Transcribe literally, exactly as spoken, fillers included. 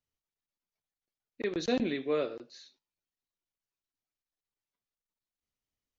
It was only words.